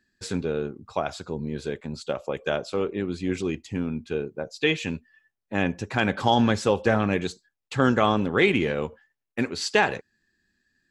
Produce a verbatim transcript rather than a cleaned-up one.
listen to classical music and stuff like that. So it was usually tuned to that station. And to kind of calm myself down, I just turned on the radio and it was static.